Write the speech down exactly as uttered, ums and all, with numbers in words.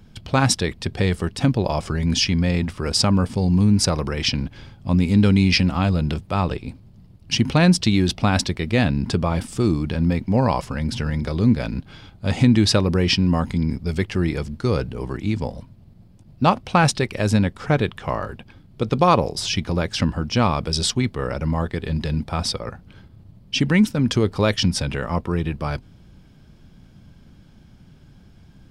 plastic to pay for temple offerings she made for a summer full moon celebration on the Indonesian island of Bali. She plans to use plastic again to buy food and make more offerings during Galungan, a Hindu celebration marking the victory of good over evil. Not plastic as in a credit card, but the bottles she collects from her job as a sweeper at a market in Denpasar. She brings them to a collection center operated by